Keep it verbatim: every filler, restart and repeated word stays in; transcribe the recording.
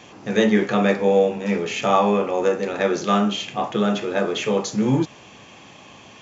And then he would come back home, and he would shower and all that, then he'll have his lunch. After lunch, he'll have a short snooze.